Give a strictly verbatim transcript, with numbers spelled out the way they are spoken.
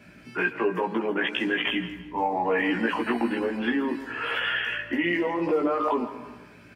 da je to dobilo neki, neki, ovaj, neku drugu dimenziju. I onda nakon